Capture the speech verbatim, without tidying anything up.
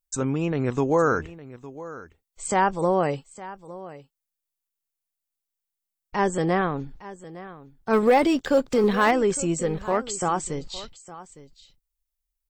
The meaning of the word. Saveloy. As a noun. A ready cooked and highly seasoned pork sausage.